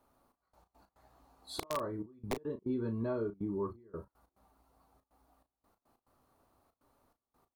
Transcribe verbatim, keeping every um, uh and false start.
Sorry, we didn't even know you were here.